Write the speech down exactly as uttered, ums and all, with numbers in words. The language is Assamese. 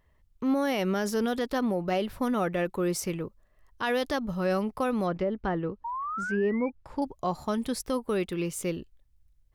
মই এমাজনত এটা মোবাইল ফোন অৰ্ডাৰ কৰিছিলো আৰু এটা ভয়ংকৰ মডেল পালো যিয়ে মোক খুব অসন্তুষ্ট কৰি তুলিছিল।